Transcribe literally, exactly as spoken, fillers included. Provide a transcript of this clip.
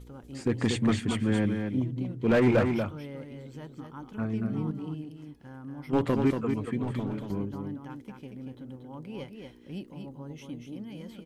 Sekeš Mešmel, Ulaila, izuzetno atraktivno i možda taktike ili metodologije i ovogodišnje bine jesu